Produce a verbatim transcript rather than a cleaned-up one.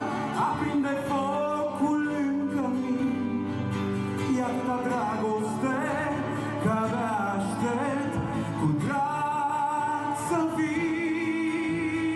Aprinde focul în cămin, iată dragoste care aștept cu drag să fii.